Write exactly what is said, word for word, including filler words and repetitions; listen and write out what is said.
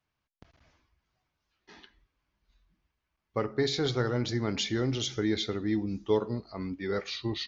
Per peces de grans dimensions es faria servir un torn amb diversos